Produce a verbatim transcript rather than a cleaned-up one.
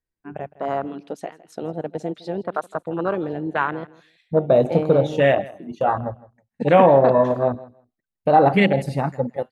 Avrebbe molto senso, no, sarebbe semplicemente pasta pomodoro e melanzane. Vabbè, il trucco da Ehm chef, diciamo. Però però alla fine penso sia anche un piatto